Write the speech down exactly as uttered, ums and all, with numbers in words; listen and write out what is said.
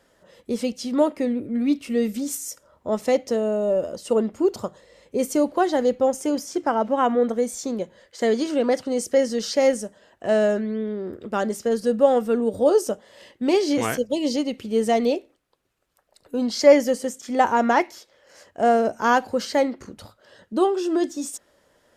Effectivement que lui, tu le visses en fait euh, sur une poutre. Et c'est au quoi j'avais pensé aussi par rapport à mon dressing. Je t'avais dit que je voulais mettre une espèce de chaise, euh, bah, une espèce de banc en velours rose. Mais ouais. c'est vrai que j'ai depuis des années une chaise de ce style-là hamac euh, à accrocher à une poutre. Donc je me dis,